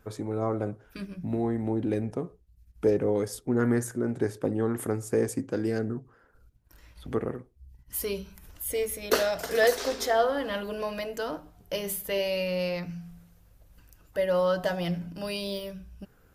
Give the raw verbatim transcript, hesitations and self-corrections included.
Los sí me lo hablan Ujú. muy, muy lento, pero es una mezcla entre español, francés, italiano, súper raro. Sí, sí, sí, lo, lo he escuchado en algún momento, este, pero también muy,